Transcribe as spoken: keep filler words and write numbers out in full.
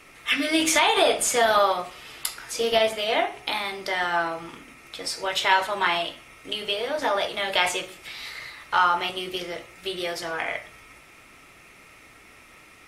I'm really excited, so see you guys there, and um, just watch out for my new videos. I'll let you know, guys, if uh, my new video videos are